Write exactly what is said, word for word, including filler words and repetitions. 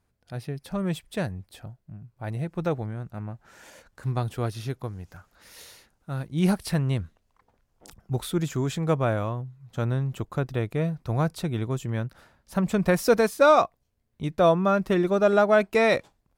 사실 처음에 쉽지 않죠. 음, 많이 해보다 보면 아마 금방 좋아지실 겁니다. 아, 이학찬님, 목소리 좋으신가 봐요. 저는 조카들에게 동화책 읽어주면 삼촌 됐어 됐어! 이따 엄마한테 읽어달라고 할게!